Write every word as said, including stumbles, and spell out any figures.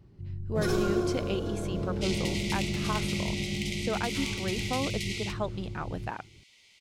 who are new to A E C proposals as possible. So I'd be grateful if you could help me out with that.